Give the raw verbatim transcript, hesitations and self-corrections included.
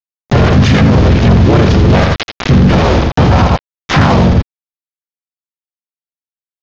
Generally, would like to know about how